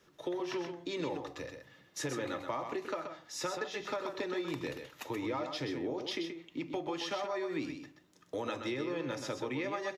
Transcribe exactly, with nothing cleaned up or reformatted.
kožu i nokte. Crvena paprika sadrži karotenoide koji jačaju oči i poboljšavaju vid. Ona djeluje na sagorijevanje